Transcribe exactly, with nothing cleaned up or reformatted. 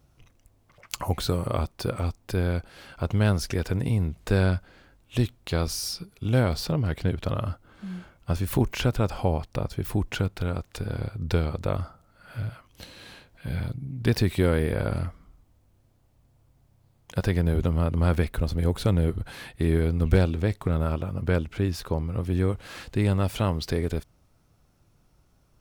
också att, att, att mänskligheten inte lyckas lösa de här knutarna. Mm. Att vi fortsätter att hata, att vi fortsätter att döda. Det tycker jag är... Jag tänker nu, de här, de här veckorna som är också nu är ju Nobelveckorna när alla Nobelpris kommer. Och vi gör det ena framsteget efter